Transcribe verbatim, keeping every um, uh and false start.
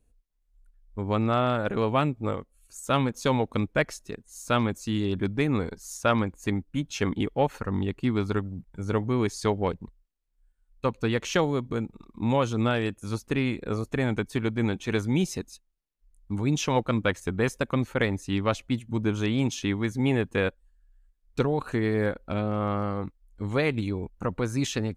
вона релевантна саме цьому контексті, саме цією людиною, саме цим пітчем і офером, який ви зробили сьогодні. Тобто, якщо ви б, може, навіть зустрі... зустрінете цю людину через місяць, в іншому контексті, десь на конференції, і ваш пітч буде вже інший, і ви зміните трохи е... value, proposition,